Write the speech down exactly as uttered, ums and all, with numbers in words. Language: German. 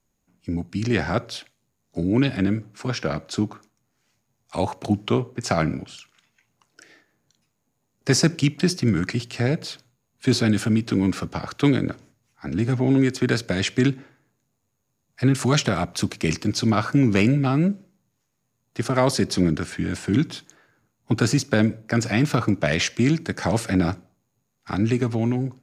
Immobilie hat, ohne einen Vorsteuerabzug auch brutto bezahlen muss. Deshalb gibt es die Möglichkeit, für so eine Vermietung und Verpachtung, eine Anliegerwohnung jetzt wieder als Beispiel, einen Vorsteuerabzug geltend zu machen, wenn man die Voraussetzungen dafür erfüllt. Und das ist beim ganz einfachen Beispiel, der Kauf einer Anliegerwohnung